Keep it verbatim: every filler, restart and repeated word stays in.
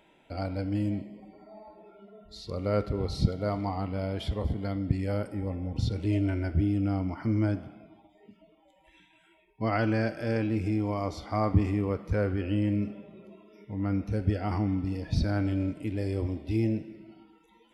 العالمين، الصلاة والسلام على أشرف الأنبياء والمرسلين نبينا محمد وعلى آله وأصحابه والتابعين ومن تبعهم بإحسان إلى يوم الدين.